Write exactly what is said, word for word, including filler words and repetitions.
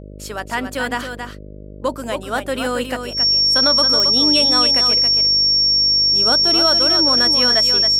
私は単調だ。僕が鶏を追いかけ、その僕を人間が追いかける。鶏はどれも同じようだし、